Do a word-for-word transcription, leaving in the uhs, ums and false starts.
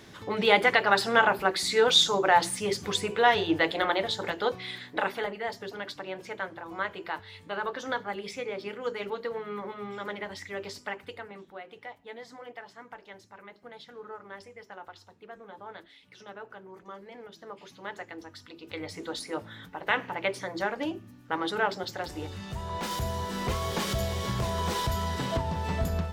Un viatge que acaba sent una reflexió sobre si és possible i de quina manera, sobretot, refer la vida després d'una experiència tan traumàtica. De debò que és una delícia llegir-lo. Delbo té un, una manera d'escriure que és pràcticament poètica i a més és molt interessant perquè ens permet conèixer l'horror nazi des de la perspectiva d'una dona, que és una veu que normalment no estem acostumats a que ens expliqui aquella situació. Per tant, per aquest Sant Jordi, la mesura als nostres dies.